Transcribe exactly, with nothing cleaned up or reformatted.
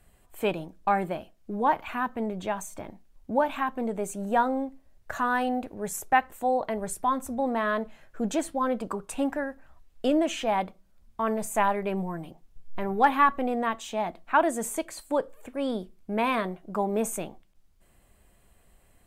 fitting are they? What happened to Justin? What happened to this young, kind, respectful, and responsible man who just wanted to go tinker in the shed on a Saturday morning? And what happened in that shed? How does a six foot three man go missing?